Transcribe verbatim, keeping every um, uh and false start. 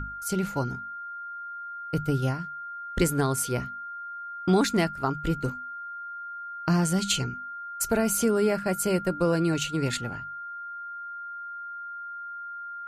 к телефону. «Это я», — призналась я. «Можно я к вам приду?» «А зачем?» — спросила я, хотя это было не очень вежливо.